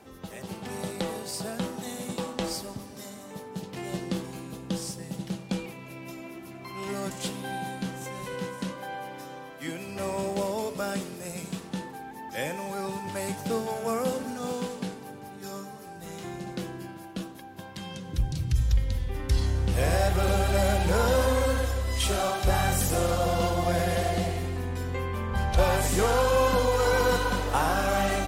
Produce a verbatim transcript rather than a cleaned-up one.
And we'll make the world know your name. Heaven and earth shall pass away, but your